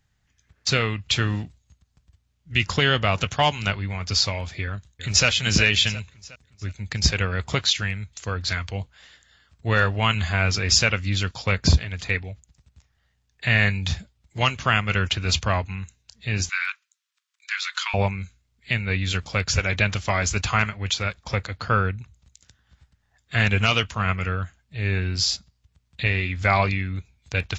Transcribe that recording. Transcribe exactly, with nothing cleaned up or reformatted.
So to be clear about the problem that we want to solve here, in sessionization, we can consider a click stream, for example, where one has a set of user clicks in a table. And one parameter to this problem is that there's a column in the user clicks that identifies the time at which that click occurred. And another parameter is a value that